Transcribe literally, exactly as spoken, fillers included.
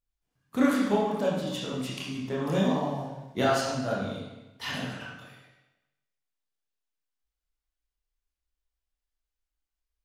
그렇게 보물단지처럼 지키기 때문에 어. 야산당이 탄핵을 한 거예요.